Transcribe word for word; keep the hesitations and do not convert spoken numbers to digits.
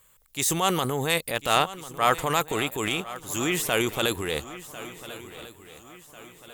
কিছুমান মানুহে এটা প্ৰাৰ্থনা কৰি কৰি জুইৰ চাৰিওফালে ঘূৰে।